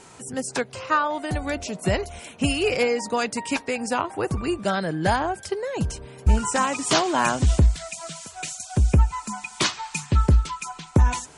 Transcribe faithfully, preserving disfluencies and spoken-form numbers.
Mister Calvin Richardson. He is going to kick things off with We Gonna Love Tonight inside the Soul Lounge.